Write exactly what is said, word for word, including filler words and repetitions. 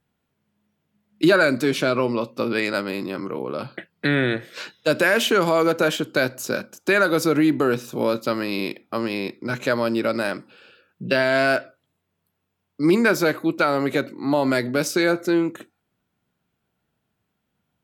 jelentősen romlott a véleményem róla. Mm. Tehát első hallgatásra tetszett. Tényleg az a Rebirth volt, ami, ami nekem annyira nem. De mindezek után, amiket ma megbeszéltünk,